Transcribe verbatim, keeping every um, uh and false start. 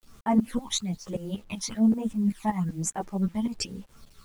Unfortunately, it only confirms a probability.